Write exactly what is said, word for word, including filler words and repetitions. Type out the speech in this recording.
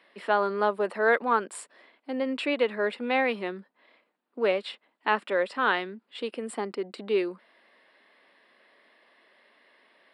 He fell in love with her at once, and entreated her to marry him, which, after a time, she consented to do.